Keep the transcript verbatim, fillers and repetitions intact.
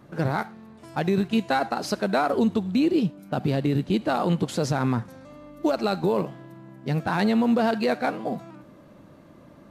gerak. Hadir kita tak sekedar untuk diri, tapi hadir kita untuk sesama. Buatlah gol yang tak hanya membahagiakanmu,